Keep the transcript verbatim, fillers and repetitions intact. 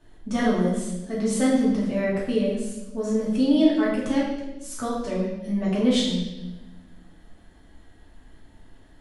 Daedalus, a descendant of Erechtheus, was an Athenian architect, sculptor, and mechanician.